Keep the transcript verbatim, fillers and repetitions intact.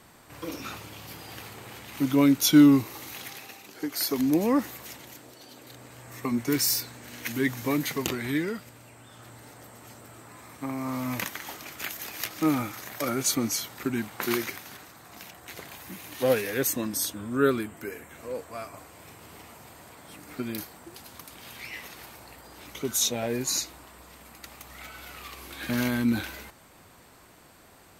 We're going to pick some more from this big bunch over here. Uh, uh, oh, this one's pretty big. Oh yeah, this one's really big. Oh wow. It's pretty good size. And